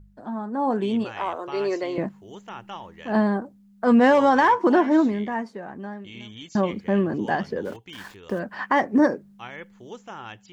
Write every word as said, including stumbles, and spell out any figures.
哦，那我离你一脉哦，离你发有点远。心菩萨道人，嗯呃，没有没有，南安普那作为观很有名的大使，学啊，那那与一切很有很有名的人大学的。作奴婢对，者，哎，那而菩萨